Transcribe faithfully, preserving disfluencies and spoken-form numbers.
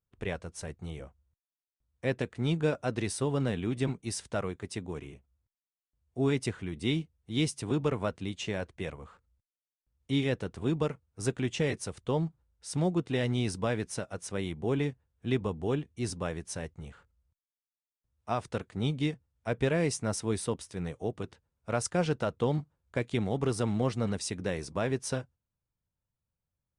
прятаться от нее. Эта книга адресована людям из второй категории. У этих людей есть выбор в отличие от первых. И этот выбор заключается в том, смогут ли они избавиться от своей боли, либо боль избавиться от них. Автор книги, опираясь на свой собственный опыт, расскажет о том, каким образом можно навсегда избавиться